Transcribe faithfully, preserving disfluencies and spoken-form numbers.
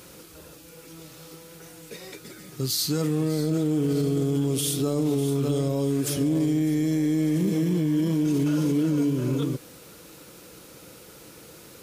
السر المستودع فيه